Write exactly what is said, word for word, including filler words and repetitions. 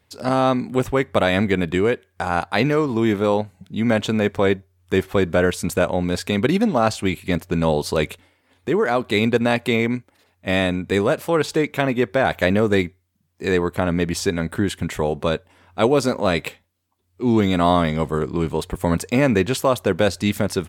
um, with Wake, but I am going to do it. Uh, I know Louisville, you mentioned they played, they've played better since that Ole Miss game, but even last week against the Noles, like they were outgained in that game and they let Florida State kind of get back. I know they, they were kind of maybe sitting on cruise control, but I wasn't like oohing and awing over Louisville's performance. And they just lost their best defensive